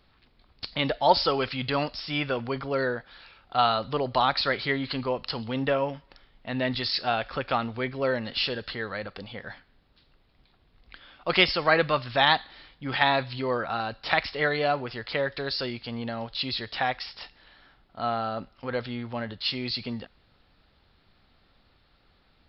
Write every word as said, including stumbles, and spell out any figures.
And also, if you don't see the Wiggler uh, little box right here, you can go up to Window and then just uh, click on Wiggler, and it should appear right up in here. Okay, so right above that, you have your uh, text area with your characters, so you can, you know, choose your text, uh, whatever you wanted to choose. You can